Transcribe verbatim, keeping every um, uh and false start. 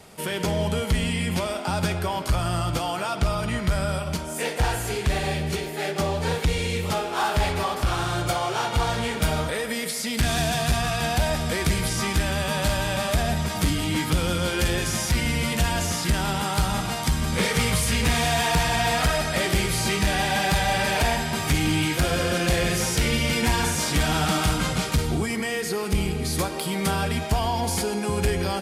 Fait bon de vivre avec entrain dans la bonne humeur. C'est à Ciné qu'il fait bon de vivre avec entrain dans la bonne humeur. Et vive Ciné, et vive Ciné, vive les Cinassiens. Et vive Ciné, et vive Ciné, vive les Cinassiens. Oui mais Oni, soit qui mal y pense, nous dégradons.